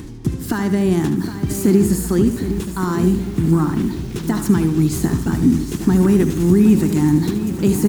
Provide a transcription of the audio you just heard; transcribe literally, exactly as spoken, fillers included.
five a.m. City's asleep. I run. That's my reset button. My way to breathe again. A